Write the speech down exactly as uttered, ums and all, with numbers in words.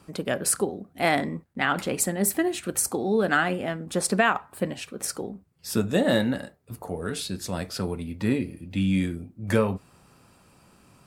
to go to school. And now Jason is finished with school, and I am just about finished with school. So then, of course, it's like, so what do you do? Do you go